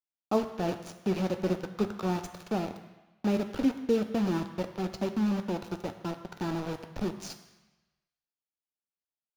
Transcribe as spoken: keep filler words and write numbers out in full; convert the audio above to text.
Old Bates, who had a bit of a good glass flat, made a pretty fair thing out of it by taking in horses at like the crown a week apiece.